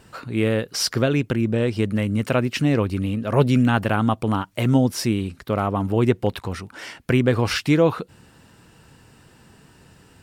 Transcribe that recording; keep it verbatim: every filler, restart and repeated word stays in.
je skvelý príbeh jednej netradičnej rodiny, rodinná dráma plná emócií, ktorá vám vojde pod kožu. Príbeh o štyroch